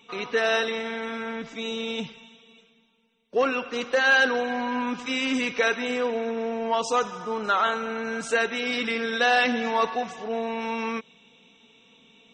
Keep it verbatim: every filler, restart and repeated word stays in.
قتال فيه قل قتال فيه كبير وصد عن سبيل الله وكفر